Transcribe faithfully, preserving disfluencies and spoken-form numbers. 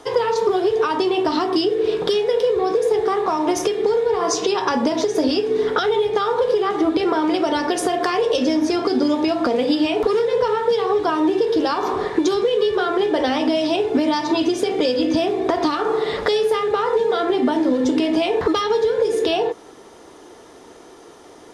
राज पुरोहित आदि ने कहा कि केंद्र की मोदी सरकार कांग्रेस के पूर्व राष्ट्रीय अध्यक्ष सहित अन्य नेताओं के खिलाफ झूठे मामले बनाकर सरकारी एजेंसियों का दुरुपयोग कर रही है। उन्होंने कहा कि राहुल गांधी के खिलाफ जो भी नए मामले बनाए गए हैं वे राजनीति से प्रेरित है तथा कई साल बाद ये मामले बंद हो चुके थे। बावजूद इसके